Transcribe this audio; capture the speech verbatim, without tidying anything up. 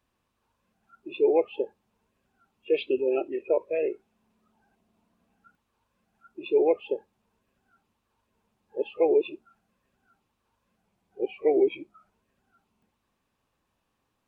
You say, what's the sister doing up in your top paddock? You say, what's the... What straw is it? What straw is it?